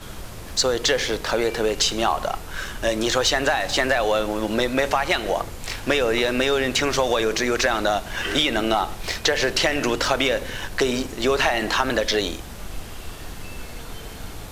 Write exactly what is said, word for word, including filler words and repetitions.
所以这是特别特别奇妙的。呃，你说现在现在我我没没发现过，没有也没有人听说过有只有这样的异能啊。这是天主特别给犹太人他们的旨意。